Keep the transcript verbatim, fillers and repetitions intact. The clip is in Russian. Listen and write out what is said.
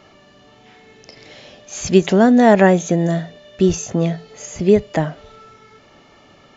Светлана Разина, песня «Света».